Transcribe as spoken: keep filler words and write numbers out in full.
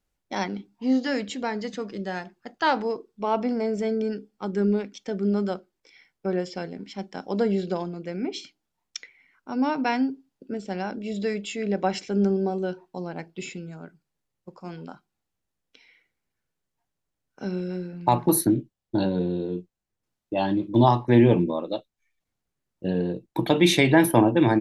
Yani yüzde üçü bence çok ideal. Hatta bu Babil'in en zengin adamı kitabında da böyle söylemiş. Hatta o da yüzde onu demiş. Ama ben mesela yüzde üçüyle başlanılmalı olarak düşünüyorum bu konuda. Ee, Haklısın. Ee, yani buna hak veriyorum bu arada. Ee, bu tabii şeyden sonra değil mi?